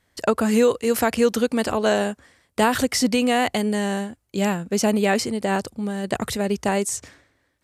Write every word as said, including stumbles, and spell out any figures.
Ook al heel, heel vaak heel druk met alle dagelijkse dingen. En uh, ja, we zijn er juist inderdaad om uh, de actualiteit